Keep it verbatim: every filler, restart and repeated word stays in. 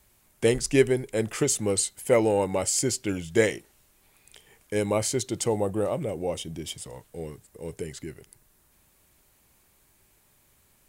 Thanksgiving and Christmas fell on my sister's day. And my sister told my grandma, I'm not washing dishes on, on, on Thanksgiving.